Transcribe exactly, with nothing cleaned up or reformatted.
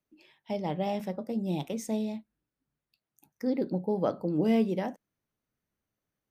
hay là ra phải có cái nhà, cái xe. Cưới được một cô vợ cùng quê gì đó.